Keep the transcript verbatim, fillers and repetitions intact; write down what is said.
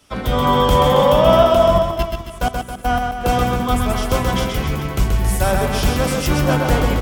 Совершилась чудо.